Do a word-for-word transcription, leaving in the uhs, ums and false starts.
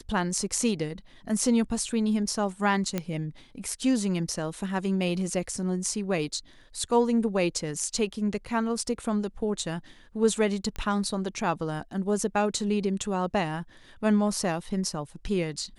plan succeeded, and Signor Pastrini himself ran to him, excusing himself for having made His Excellency wait, scolding the waiters, taking the candlestick from the porter, who was ready to pounce on the traveller and was about to lead him to Albert, when Morcerf himself appeared.